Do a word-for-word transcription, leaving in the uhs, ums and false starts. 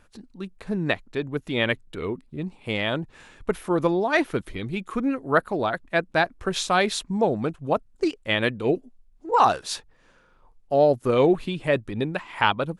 instantly connected with the anecdote in hand, but for the life of him he couldn't recollect at that precise moment what the anecdote was, although he had been in the habit of